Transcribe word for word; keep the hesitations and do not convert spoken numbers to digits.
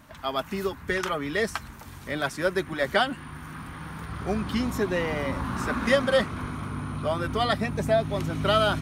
abatido Pedro Avilés en la ciudad de Culiacán, un quince de septiembre, donde toda la gente estaba concentrada